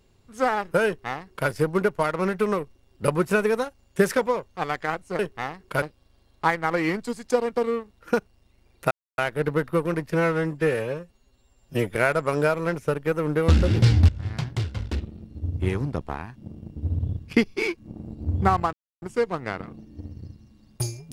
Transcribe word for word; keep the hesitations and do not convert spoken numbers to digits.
Sir కాసేపు ఉంటే పాడమన్నట్టున్నావు. డబ్బు వచ్చినది కదా తీసుకపో. అలా కాదు సార్, ఆయన అలా ఏం చూసి ఇచ్చారంటారు? తాకట్టు పెట్టుకోకుండా ఇచ్చినాడంటే నీ కాడ బంగారం లాంటి సరికేదో ఉండే ఉంటుంది. ఏముందప్పా? నా మనసే బంగారం.